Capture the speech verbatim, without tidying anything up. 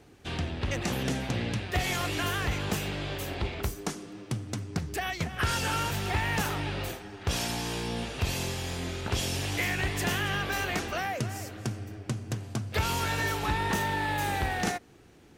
Day or night, tell you I don't care. Anytime, any place, go anywhere.